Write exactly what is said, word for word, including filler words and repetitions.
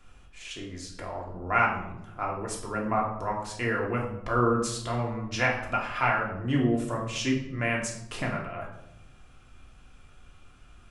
She's gone riding, I whisper in my Bronx ear, with Birdstone Jack, the hired mule from Sheepman's Canada.